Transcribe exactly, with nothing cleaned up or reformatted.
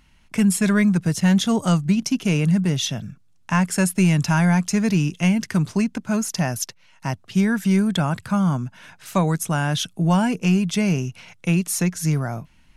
Considering the potential of B T K inhibition. Access the entire activity and complete the post-test at peerview.com forward slash YAJ860.